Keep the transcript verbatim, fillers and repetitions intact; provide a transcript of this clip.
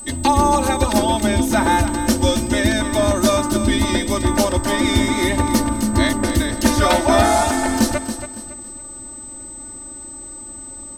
We all have a home inside. It was meant for us to be what we want to be. And it's your world.